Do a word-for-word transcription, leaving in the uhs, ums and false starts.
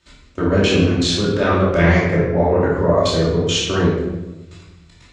The regiment slid down the bank and wallowed across their little stream.